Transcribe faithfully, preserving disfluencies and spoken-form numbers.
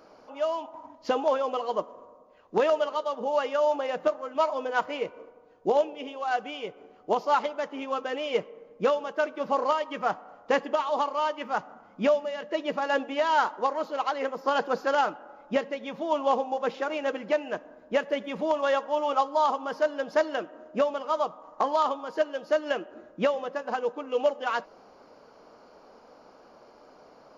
يوم سموه يوم الغضب، ويوم الغضب هو يوم يفر المرء من أخيه وأمه وأبيه وصاحبته وبنيه، يوم ترجف الراجفة تتبعها الرادفة، يوم يرتجف الأنبياء والرسل عليهم الصلاة والسلام، يرتجفون وهم مبشرين بالجنة، يرتجفون ويقولون اللهم سلم سلم يوم الغضب، اللهم سلم سلم يوم تذهل كل مرضعة